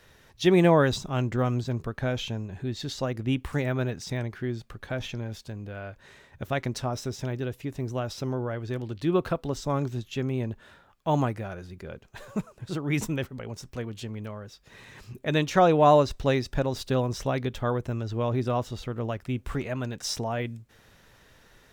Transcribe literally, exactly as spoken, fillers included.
Jimmy Norris on drums and percussion, who's just like the preeminent Santa Cruz percussionist. And uh, if I can toss this in, I did a few things last summer where I was able to do a couple of songs with Jimmy, and oh my God, is he good. There's a reason everybody wants to play with Jimmy Norris. And then Charlie Wallace plays pedal steel and slide guitar with him as well. He's also sort of like the preeminent slide